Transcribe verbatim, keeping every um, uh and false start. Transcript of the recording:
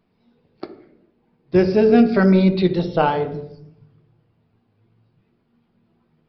This isn't for me to decide.